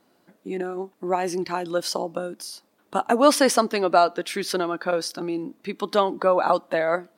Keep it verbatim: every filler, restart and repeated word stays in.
you know, rising tide lifts all boats. But I will say something about the true Sonoma Coast. I mean, people don't go out there